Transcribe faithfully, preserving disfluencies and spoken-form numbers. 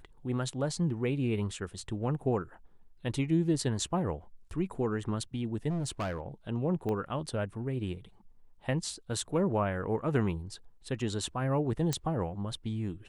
we must lessen the radiating surface to one quarter, and to do this in a spiral, three quarters must be within the spiral and one quarter outside for radiating. Hence, a square wire or other means, such as a spiral within a spiral, must be used.